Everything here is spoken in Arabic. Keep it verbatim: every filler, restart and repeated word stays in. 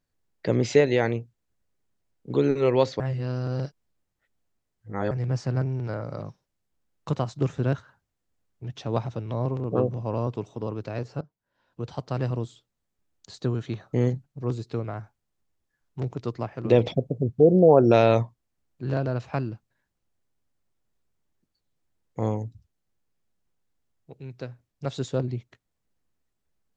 كمثال يعني، قول لنا الوصفة. معايا أيوة. يعني مثلا آه، قطع صدور فراخ متشوحة في النار اه. بالبهارات والخضار بتاعتها، وتحط عليها رز تستوي فيها، مم. الرز يستوي معاها، ممكن تطلع حلوة ده جدا. بتحطه في الفرن ولا؟ لا لا لا، في حلة. اه. وانت نفس السؤال ليك.